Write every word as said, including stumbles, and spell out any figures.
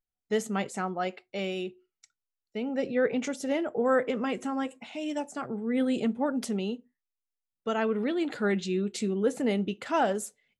this might sound like a thing that you're interested in, or it might sound like, hey, that's not really important to me, but I would really encourage you to listen in, because